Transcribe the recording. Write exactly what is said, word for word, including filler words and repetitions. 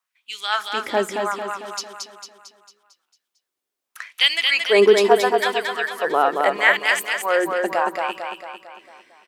You love because you are loved. Then the Greek language has another word for love, and that is the word agape.